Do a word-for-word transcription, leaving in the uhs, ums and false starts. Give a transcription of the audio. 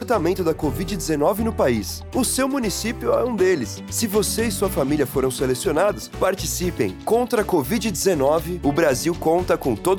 tratamento da covid dezenove no país. O seu município é um deles. Se você e sua família foram selecionados, participem. Contra a covid dezenove, o Brasil conta com todo